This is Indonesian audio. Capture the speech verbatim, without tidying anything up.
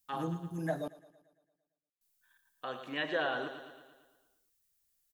Ah, Gue enggak banget. ah, gini aja, lu